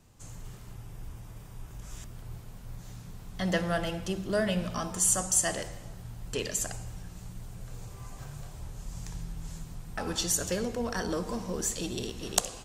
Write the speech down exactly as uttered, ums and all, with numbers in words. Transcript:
and then running deep learning on the subsetted dataset, which is available at localhost eighty-eight eighty-eight.